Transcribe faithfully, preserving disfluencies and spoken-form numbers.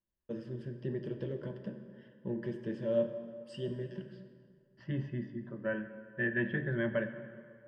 Entonces un centímetro te lo capta, aunque estés a cien metros. Sí, sí, sí, total. De, de hecho, es que se me parece.